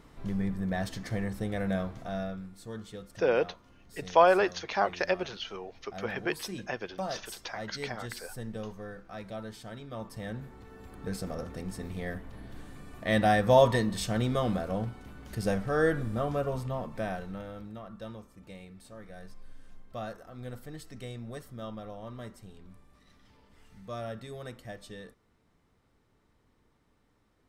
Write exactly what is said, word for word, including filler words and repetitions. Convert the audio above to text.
maybe the Master Trainer thing. I don't know. Um, Sword and Shield's Third, it violates the character evidence rule that prohibits we'll evidence but for the tank's I did character. Just send over. I got a shiny Meltan. There's some other things in here, and I evolved it into shiny Melmetal because I've heard Melmetal's not bad, and I'm not done with the game. Sorry guys, but I'm gonna finish the game with Melmetal on my team. But I do want to catch it.